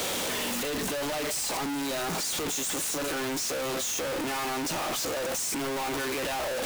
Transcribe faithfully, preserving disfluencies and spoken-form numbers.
it, the lights on the uh, switches were flickering, so it's short now on top, so that it's no longer get out.